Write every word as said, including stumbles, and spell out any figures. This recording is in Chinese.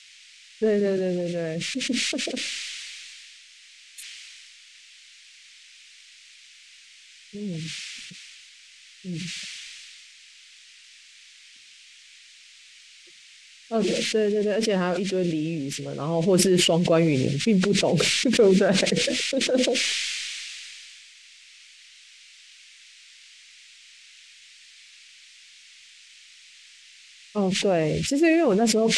对对对对对，嗯嗯，哦对对对对，而且还有一堆俚语什么，然后或是双关语，你并不懂，对不对？哦，对，其实因为我那时候